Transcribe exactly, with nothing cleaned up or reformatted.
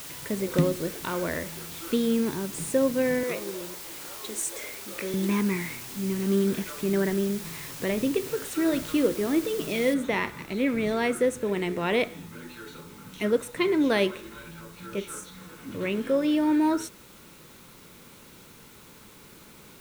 because it goes with our theme of silver and just glamour, you know what I mean, if you know what I mean. But I think it looks really cute. The only thing is that I didn't realize this, but when I bought it, it looks kind of like it's wrinkly almost.